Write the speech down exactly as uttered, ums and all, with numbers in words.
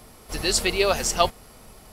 This video has helped